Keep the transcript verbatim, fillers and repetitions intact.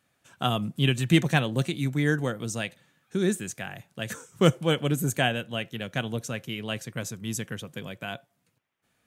Um, you know, did people kind of look at you weird where it was like, who is this guy? Like, what, what, what is this guy that like, you know, kind of looks like he likes aggressive music or something like that?